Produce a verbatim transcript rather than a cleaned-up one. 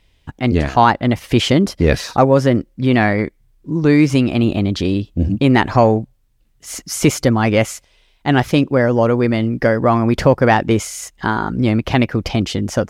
and yeah. tight and efficient. Yes. I wasn't, you know, losing any energy mm-hmm. in that whole s- system, I guess. And I think where a lot of women go wrong, and we talk about this, um, you know, mechanical tension. So